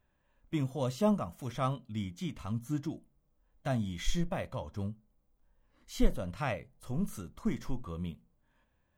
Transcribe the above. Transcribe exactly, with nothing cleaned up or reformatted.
并获香港富商李济棠资助，但以失败告终。谢纂泰从此退出革命，